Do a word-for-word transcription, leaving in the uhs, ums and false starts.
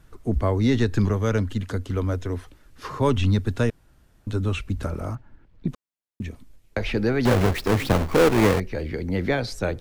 upał, jedzie tym rowerem kilka kilometrów, wchodzi, nie pytając do szpitala i jak się dowiedział, że ktoś tam chory, jakaś niewiasta,